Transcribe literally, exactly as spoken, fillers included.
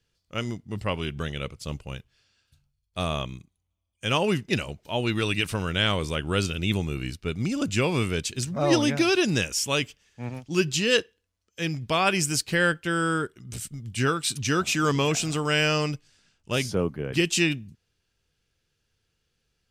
I mean, we'll probably bring it up at some point. Um, and all we, you know, all we really get from her now is like Resident Evil movies. But Mila Jovovich is really oh, yeah. good in this. Like, mm-hmm. legit embodies this character, jerks jerks your emotions around. Like, so good. Get you